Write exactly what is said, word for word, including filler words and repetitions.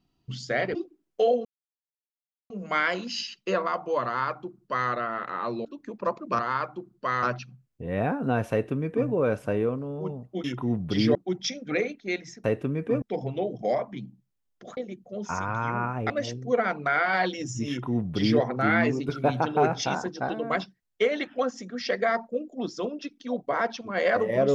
cérebro ou mais elaborado para a lógica do que o próprio barato para É, não, essa aí tu me pegou. Essa aí eu não o, o, descobri. O Tim Drake, ele se aí tu me pegou. tornou Robin porque ele conseguiu, ah, apenas é. por análise descobri de jornais tudo. e de, de notícia, de tudo mais, ele conseguiu chegar à conclusão de que o Batman era o Era